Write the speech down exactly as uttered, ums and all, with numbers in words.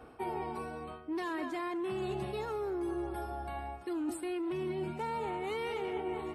ना जाने क्यों तुमसे मिलकर